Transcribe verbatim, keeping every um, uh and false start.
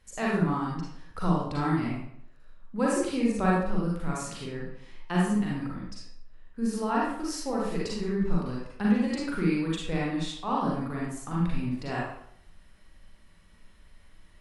Evremond, called Darnay, was accused by the public prosecutor as an emigrant, whose life was forfeit to the Republic under the decree which banished all immigrants on pain of death.